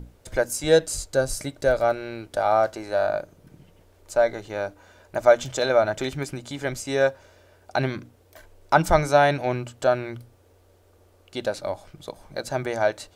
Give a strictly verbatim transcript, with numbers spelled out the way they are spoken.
platziert. Das liegt daran, da dieser Zeiger hier an der falschen Stelle war. Natürlich müssen die Keyframes hier an dem Anfang sein und dann geht das auch. So, jetzt haben wir halt